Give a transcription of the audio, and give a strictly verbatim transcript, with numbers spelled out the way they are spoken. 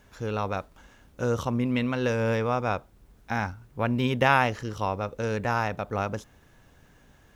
คือเราแบบเออคอมมิตเมนต์มาเลยว่าแบบอ่ะวันนี้ได้คือขอแบบเออได้แบบร้อยเปอร์เซ็นต์